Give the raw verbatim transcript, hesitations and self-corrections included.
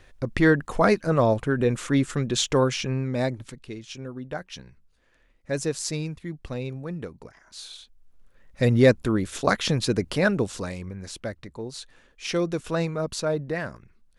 appeared quite unaltered and free from distortion, magnification, or reduction, as if seen through plain window glass. And yet the reflections of the candle flame in the spectacles showed the flame upside down,